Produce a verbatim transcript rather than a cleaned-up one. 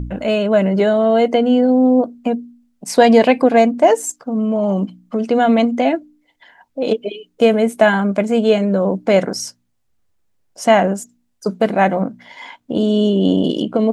Eh, bueno, yo he tenido eh, sueños recurrentes, como últimamente, eh, que me están persiguiendo perros. O sea, es súper raro. Y, y como